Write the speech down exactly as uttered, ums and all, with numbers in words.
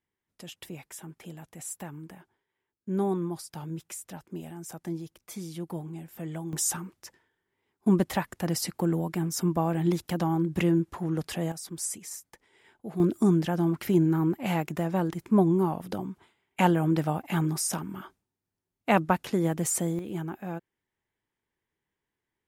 ytterst tveksam till att det stämde. Någon måste ha mixtrat med den så att den gick tio gånger för långsamt. Hon betraktade psykologen som bar en likadan brun polotröja som sist. Och hon undrade om kvinnan ägde väldigt många av dem. Eller om det var en och samma. Ebba kliade sig i ena ögat.